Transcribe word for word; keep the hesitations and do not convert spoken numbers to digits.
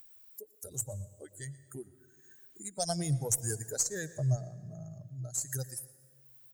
Τέλος πάντων, οκ, okay, cool. Είπα να μην πω στη διαδικασία, είπα να, να, να συγκρατήσω.